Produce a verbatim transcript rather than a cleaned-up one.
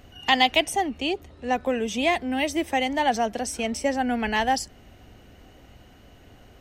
En aquest sentit, l'ecologia no és diferent de les altres ciències anomenades